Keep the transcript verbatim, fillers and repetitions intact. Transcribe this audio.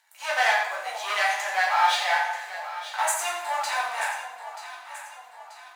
Hier bei der Kunde, jeder Hintergang war schwer. Aus dem Grund haben wir